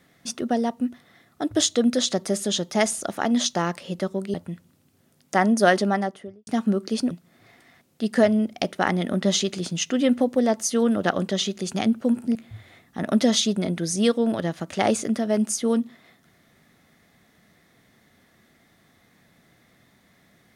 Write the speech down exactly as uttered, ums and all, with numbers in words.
nicht überlappen und bestimmte statistische Tests auf eine stark heterogene. Dann sollte man natürlich nach möglichen, die können etwa an den unterschiedlichen Studienpopulationen oder unterschiedlichen Endpunkten, an Unterschieden in Dosierung oder Vergleichsintervention